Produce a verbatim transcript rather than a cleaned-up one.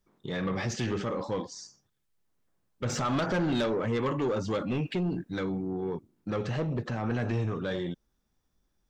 يعني ما بحسش بفرق خالص. بس عامة لو هي برضو أذواق، ممكن لو لو تحب تعملها دهن قليل،